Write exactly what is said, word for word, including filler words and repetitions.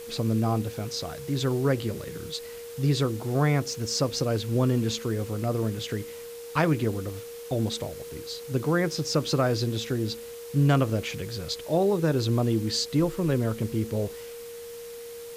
on the non-defense side. These are regulators. These are grants that subsidize one industry over another industry. I would get rid of almost all of these. The grants that subsidize industries, none of that should exist. All of that is money we steal from the American people